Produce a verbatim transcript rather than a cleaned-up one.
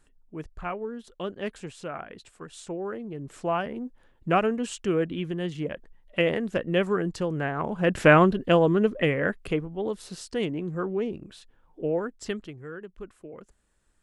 with powers unexercised for soaring and flying, not understood even as yet, and that never until now had found an element of air capable of sustaining her wings, or tempting her to put forth